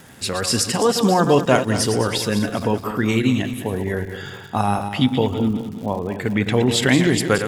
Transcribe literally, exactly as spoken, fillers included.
resources. Tell us more about that resource and about creating it for your uh, people who, well, they could be total strangers, but